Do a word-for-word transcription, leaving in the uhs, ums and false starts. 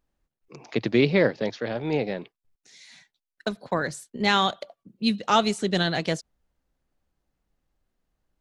Good to be here. Thanks for having me again. Of course. Now, you've obviously been on, I guess,